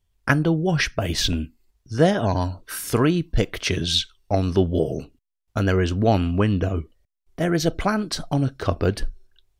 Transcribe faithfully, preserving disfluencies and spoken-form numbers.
and a wash basin. There are three pictures on the wall, and there is one window. There is a plant on a cupboard,